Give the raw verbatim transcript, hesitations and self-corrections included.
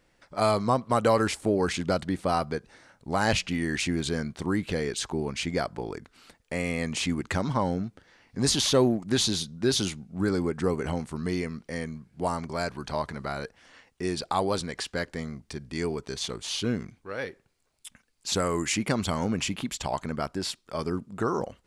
Uh, my my daughter's four. She's about to be five, but last year she was in three K at school and she got bullied. And she would come home, and this is so this is this is really what drove it home for me, and and why I'm glad we're talking about it, is I wasn't expecting to deal with this so soon. Right. So she comes home and she keeps talking about this other girl.